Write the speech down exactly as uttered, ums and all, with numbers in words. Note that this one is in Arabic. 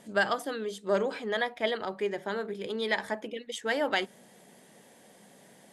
بقى اصلا مش بروح ان انا اتكلم او كده، فاهمه؟ بتلاقيني لا خدت جنب شويه وبعد